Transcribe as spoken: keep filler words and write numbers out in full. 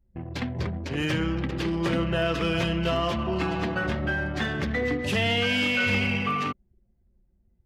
You will never know.